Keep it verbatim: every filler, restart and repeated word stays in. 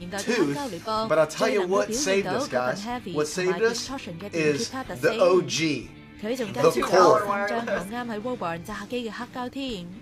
tooth, but I'll tell you what saved us, guys. What saved us is the O G, the core.